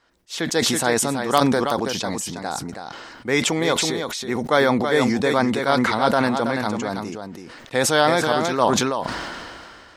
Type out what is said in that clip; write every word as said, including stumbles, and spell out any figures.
실제 기사에선 누락됐다고 주장했습니다. 메이 총리 역시 미국과 영국의 유대 관계가 강하다는 점을 강조한 뒤 대서양을 가로질러